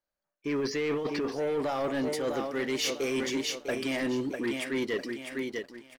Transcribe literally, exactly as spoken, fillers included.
He was able to hold out until the British again retreated. retreated.